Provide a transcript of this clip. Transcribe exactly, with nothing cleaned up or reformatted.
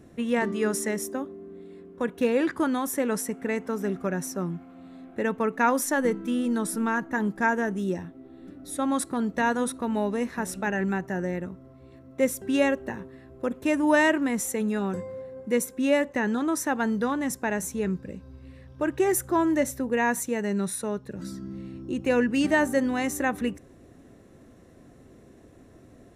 ¿Haría Dios esto? Porque Él conoce los secretos del corazón. Pero por causa de ti nos matan cada día. Somos contados como ovejas para el matadero. Despierta, ¿por qué duermes, Señor? Despierta, no nos abandones para siempre. ¿Por qué escondes tu gracia de nosotros y te olvidas de nuestra aflicción?